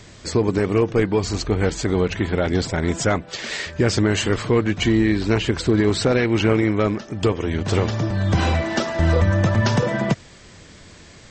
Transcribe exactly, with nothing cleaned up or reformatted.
Slobodna Evropa i bosansko-hercegovačkih radiostanica. Ja sam Ešref Hodžić i iz našeg studija u Sarajevu želim vam dobro jutro.